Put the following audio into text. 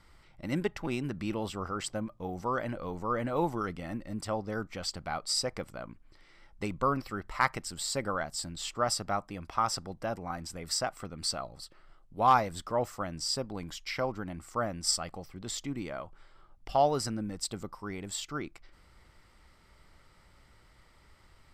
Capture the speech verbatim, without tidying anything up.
And in between, the Beatles rehearse them over and over and over again until they're just about sick of them. They burn through packets of cigarettes and stress about the impossible deadlines they've set for themselves. Wives, girlfriends, siblings, children, and friends cycle through the studio. Paul is in the midst of a creative streak.